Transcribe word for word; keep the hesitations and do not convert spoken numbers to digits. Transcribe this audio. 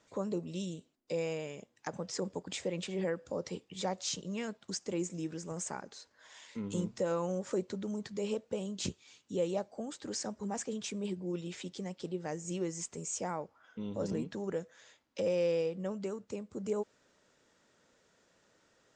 quando eu li, é, aconteceu um pouco diferente de Harry Potter. Já tinha os três livros lançados. Uhum. Então, foi tudo muito de repente. E aí, a construção, por mais que a gente mergulhe e fique naquele vazio existencial, uhum. pós-leitura, é, não deu tempo de eu